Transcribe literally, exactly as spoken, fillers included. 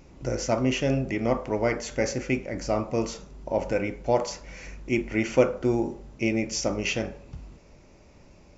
The submission did not provide specific examples of the reports IT referred to in its submission